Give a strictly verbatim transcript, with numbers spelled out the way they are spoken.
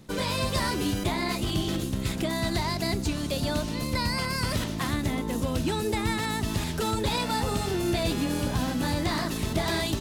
女神たい体中で呼んだあなたを呼んだこれは運命 You are my love 大